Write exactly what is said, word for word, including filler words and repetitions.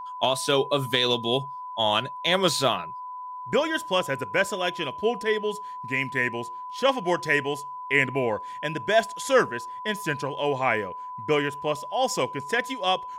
also available on Amazon. Billiards Plus has the best selection of pool tables, game tables, shuffleboard tables, and more, and the best service in Central Ohio. Billiards Plus also can set you up